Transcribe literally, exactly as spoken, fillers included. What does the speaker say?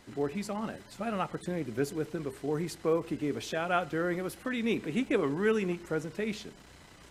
board, he's on it. So I had an opportunity to visit with him before he spoke. He gave a shout out during. It was pretty neat, but he gave a really neat presentation.